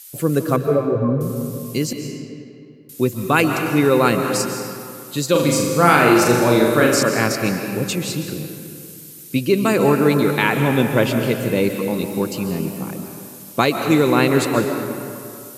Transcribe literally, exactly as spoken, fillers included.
From the comfort of your home, is it? With Byte clear aligners. Just don't be surprised if all your friends start asking, what's your secret? Begin by ordering your at-home impression kit today for only fourteen ninety-five. Byte clear aligners are